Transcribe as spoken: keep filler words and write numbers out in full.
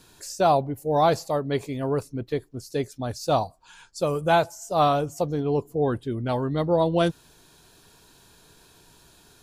Excel before I start making arithmetic mistakes myself. So that's uh, something to look forward to. Now remember on Wednesday,